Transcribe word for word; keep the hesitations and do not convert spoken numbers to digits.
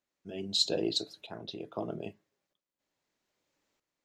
Mainstays of the county economy.